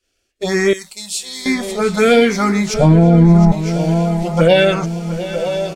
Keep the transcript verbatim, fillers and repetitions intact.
et qui siffle de jolis chants vers